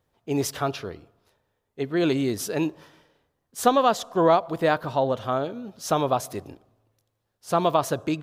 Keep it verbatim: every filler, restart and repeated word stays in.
in this country. It really is. And some of us grew up with alcohol at home, some of us didn't. Some of us are big